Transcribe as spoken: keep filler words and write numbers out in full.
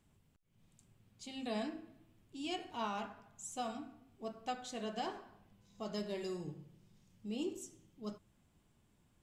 Children, here are some ಒತ್ತಕ್ಷರದ ಪದಗಳು. Means